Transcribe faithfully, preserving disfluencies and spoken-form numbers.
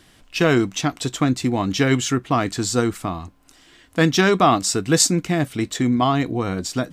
Job chapter twenty-one, Job's reply to Zophar. Then Job answered, "Listen carefully to my words. Let